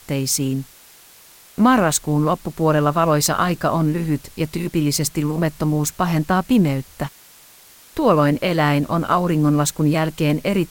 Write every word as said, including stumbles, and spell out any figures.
sateisiin. Marraskuun loppupuolella valoisa aika on lyhyt ja tyypillisesti lumettomuus pahentaa pimeyttä. Tuolloin eläin on auringonlaskun jälkeen erittäin